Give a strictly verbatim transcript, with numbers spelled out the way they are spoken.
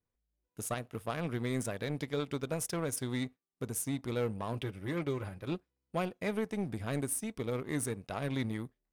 The side profile remains identical to the Duster S U V with a C-pillar mounted rear door handle, while everything behind the C-pillar is entirely new